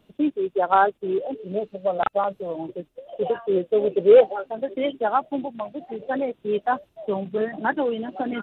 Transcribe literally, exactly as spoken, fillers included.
第几家啊？是按今天通过拉拉中，就就是做这个，但是这家啊，碰不忙不是干那其他中不，那就为那干那